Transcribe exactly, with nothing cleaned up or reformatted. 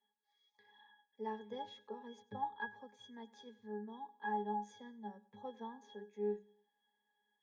L'Ardèche correspond approximativement à l'ancienne province du